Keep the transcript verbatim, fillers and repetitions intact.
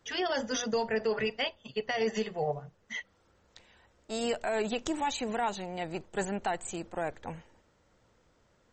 Чую вас дуже добре, добрий день, вітаю зі Львова. І е, які ваші враження від презентації проєкту?